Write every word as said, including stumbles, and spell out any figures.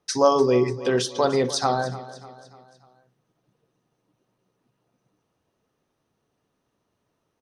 Slowly, there's plenty of time.